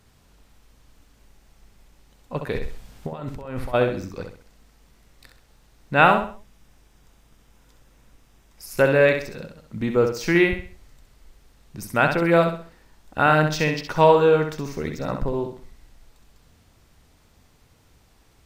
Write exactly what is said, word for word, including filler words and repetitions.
Okay, one point five is good. Now select uh, bevel tree, this material, and change color to, for example,